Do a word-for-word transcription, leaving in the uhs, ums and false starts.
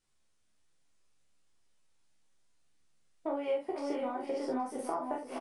Oui, effectivement, effectivement, c'est ça en fait.